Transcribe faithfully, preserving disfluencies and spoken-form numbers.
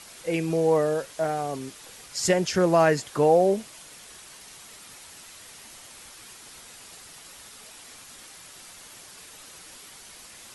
a more um, centralized goal.